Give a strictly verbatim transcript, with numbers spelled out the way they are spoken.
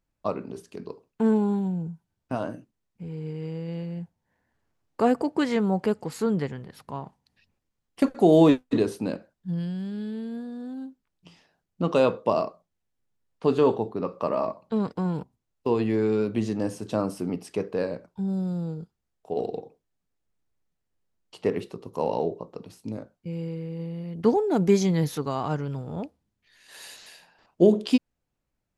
あるんですけど。うん。はい。へえ。外国人も結構住んでるんですか？結構多いですね。うーん。なんかやっぱ途上国だから、うんうん。そういうビジネスチャンス見つけて、うん。こう、来てる人とかは多かったですね。えー、どんなビジネスがあるの？大きい